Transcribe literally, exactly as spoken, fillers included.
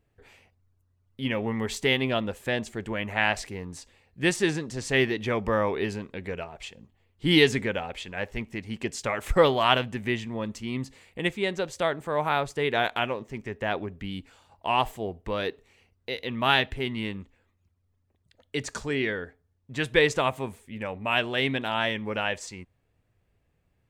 you know, when we're standing on the fence for Dwayne Haskins, this isn't to say that Joe Burrow isn't a good option. He is a good option. I think that he could start for a lot of Division One teams. And if he ends up starting for Ohio State, I, I don't think that that would be awful. But in my opinion, it's clear, just based off of, you know, my layman eye and what I've seen,